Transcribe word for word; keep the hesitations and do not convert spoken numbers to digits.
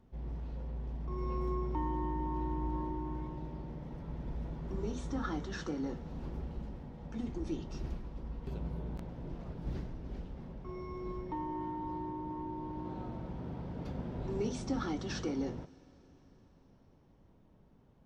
Nächste Haltestelle: Blütenweg. Nächste Haltestelle: